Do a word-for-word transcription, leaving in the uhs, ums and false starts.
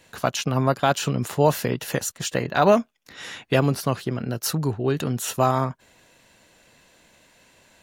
quatschen, haben wir gerade schon im Vorfeld festgestellt. Aber wir haben uns noch jemanden dazugeholt und zwar